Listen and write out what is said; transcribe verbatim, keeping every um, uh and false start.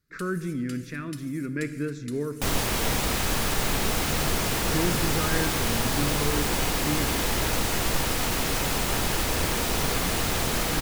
encouraging you and challenging you to make this your His desire to know Jesus.